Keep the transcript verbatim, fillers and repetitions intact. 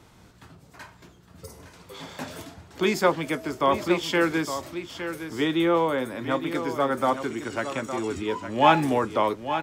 Please help me get this dog. Please, Please share this, Please share this video and, and help me get this dog adopted because I can't deal with yet one more dog.